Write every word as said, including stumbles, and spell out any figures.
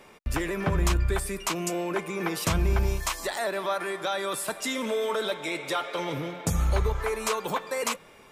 जेड़े मोड़े उत्ते सी तू मोड़ की निशानी नी जहर वर्गा यो सच्ची मोड़ लगे जट नूं उदों तेरी उदों तेरी